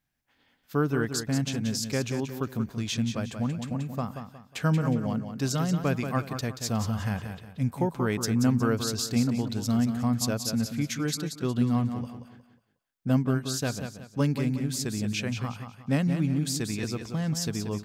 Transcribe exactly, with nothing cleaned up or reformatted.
Further expansion is scheduled for completion by twenty twenty-five. Terminal one, designed by the architect Zaha Hadid, incorporates a number of sustainable design concepts in a futuristic building envelope. Number seven. Lingang New City in Shanghai. Nanhui New City is a planned city located